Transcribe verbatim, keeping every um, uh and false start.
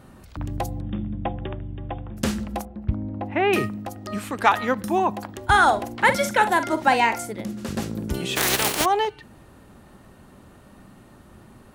Hey, you forgot your book. Oh, I just got that book by accident. You sure you don't want it?